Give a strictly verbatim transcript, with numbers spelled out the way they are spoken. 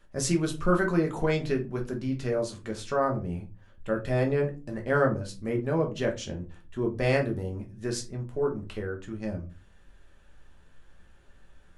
As he was perfectly acquainted with the details of gastronomy, D'Artagnan and Aramis made no objection to abandoning this important care to him.